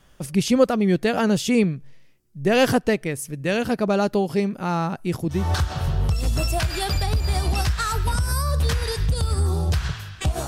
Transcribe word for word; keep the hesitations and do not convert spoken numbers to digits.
מפגישים אותם עם יותר אנשים דרך הטקס ודרך הקבלת אורחים הייחודית.